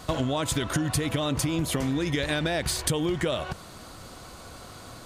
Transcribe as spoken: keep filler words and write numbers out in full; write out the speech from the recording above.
Watch the crew take on teams from Liga M X, Toluca,